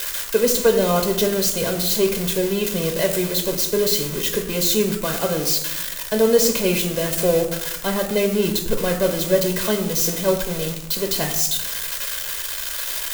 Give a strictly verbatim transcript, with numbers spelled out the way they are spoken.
but Mister Bernard had generously undertaken to relieve me of every responsibility which could be assumed by others, and on this occasion, therefore, I had no need to put my brother's ready kindness in helping me to the test.